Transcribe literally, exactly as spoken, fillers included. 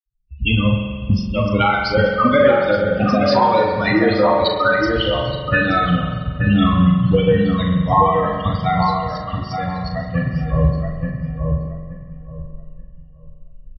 You know, stuff that I observe. I'm very observant. It's always, my ears are always burning. My ears are always burning. And, um, and, um, whether, you know, like a bar or a silence or a silence, I think it's always, I think it's always.